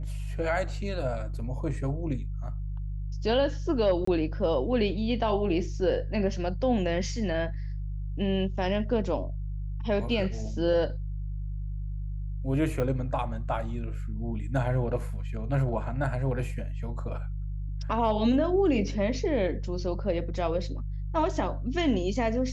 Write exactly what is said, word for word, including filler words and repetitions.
学 I T 的怎么会学物理呢？学了四个物理课，物理一到物理四，那个什么动能、势能，嗯，反正各种，还有电磁。我就学了一门大门，大一的属于物理，那还是我的辅修，那是我还那还是我的选修课。啊，我们的物理全是主修课，也不知道为什么。那我想问你一下，就是。